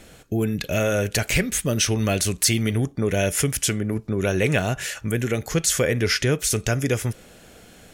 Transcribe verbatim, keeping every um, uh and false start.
Und äh, da kämpft man schon mal so zehn Minuten oder fünfzehn Minuten oder länger. Und wenn du dann kurz vor Ende stirbst und dann wieder von